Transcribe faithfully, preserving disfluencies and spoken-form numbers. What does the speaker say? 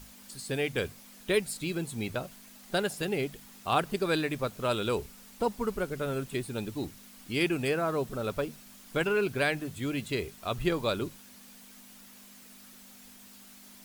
senator Ted Stevens మీద తన senate ఆర్థిక వెల్లడి పత్రాలలో తప్పుడు ప్రకటనలు చేసినందుకు ఏడు నేరారోపణలపై ఫెడరల్ గ్రాండ్ జ్యూరీచే అభియోగాలు